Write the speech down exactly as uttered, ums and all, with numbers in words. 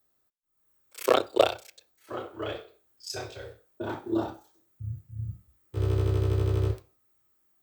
Front left, front right, center, back left.